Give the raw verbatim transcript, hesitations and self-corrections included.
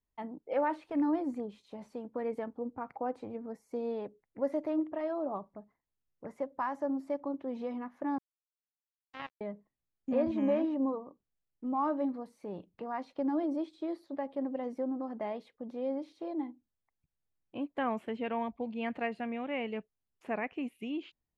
Eu acho que não existe, assim, por exemplo, um pacote de você. Você tem para a Europa. Você passa não sei quantos dias na França. Eles Uhum. mesmo movem você. Eu acho que não existe isso daqui no Brasil, no Nordeste. Podia existir, né? Então, você gerou uma pulguinha atrás da minha orelha. Será que existe?